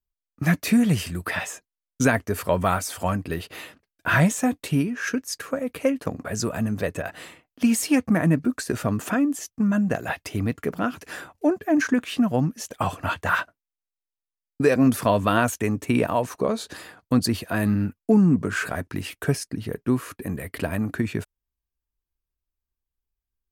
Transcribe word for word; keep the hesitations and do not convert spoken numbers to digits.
»Natürlich, Lukas«, sagte Frau Waas freundlich. »Heißer Tee schützt vor Erkältung bei so einem Wetter. Lisi hat mir eine Büchse vom feinsten Mandala-Tee mitgebracht und ein Schlückchen Rum ist auch noch da.« Während Frau Waas den Tee aufgoss und sich ein unbeschreiblich köstlicher Duft in der kleinen Küche